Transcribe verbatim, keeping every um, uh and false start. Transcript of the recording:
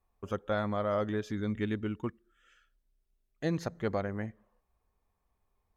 ہو سکتا ہے ہمارا اگلے سیزن کے لیے. بالکل ان سب کے بارے میں